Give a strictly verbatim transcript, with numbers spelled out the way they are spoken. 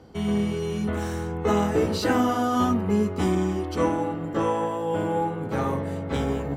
来向你的中荣耀，因